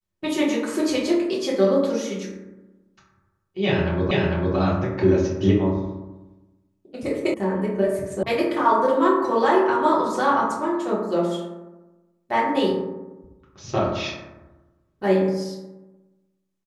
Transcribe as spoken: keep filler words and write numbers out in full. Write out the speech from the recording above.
Küçücük, fıçıcık, içi dolu turşucuk. Yani bu da, yani bu da artık klasik limon. Bir tane de klasik soru. Beni kaldırmak kolay ama uzağa atmak çok zor. Ben neyim? Saç. Hayır.